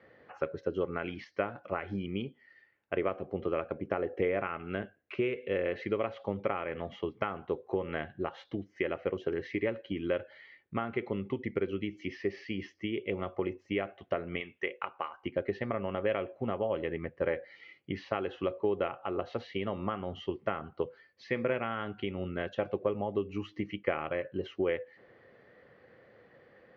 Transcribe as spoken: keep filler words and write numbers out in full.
questa giornalista Rahimi, arrivata appunto dalla capitale Teheran, che eh, si dovrà scontrare non soltanto con l'astuzia e la ferocia del serial killer, ma anche con tutti i pregiudizi sessisti e una polizia totalmente apatica, che sembra non avere alcuna voglia di mettere il sale sulla coda all'assassino, ma non soltanto, sembrerà anche in un certo qual modo giustificare le sue